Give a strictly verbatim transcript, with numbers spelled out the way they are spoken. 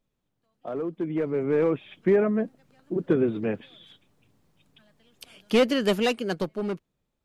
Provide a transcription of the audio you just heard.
Αλλά ούτε διαβεβαιώσεις πήραμε, ούτε δεσμεύσεις. Κύριε Τριανταφυλλάκη, να το πούμε